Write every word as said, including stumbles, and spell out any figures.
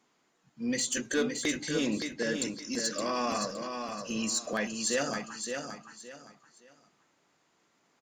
Mister Guppy thinks that it is all. He is quite there.